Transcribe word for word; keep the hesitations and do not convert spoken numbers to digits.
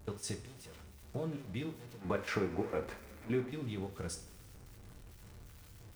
Питер. Он любил большой город, любил его красоту.